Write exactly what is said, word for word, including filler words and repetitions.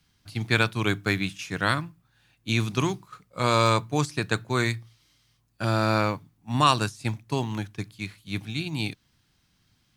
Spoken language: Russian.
температурой по вечерам, и вдруг э, после такой э, малосимптомных таких явлений